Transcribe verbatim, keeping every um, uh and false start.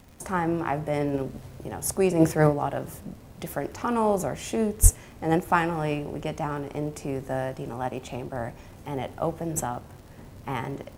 This time I've been, you know, squeezing through a lot of different tunnels or chutes, and then finally we get down into the Dinaledi chamber, and it opens up, and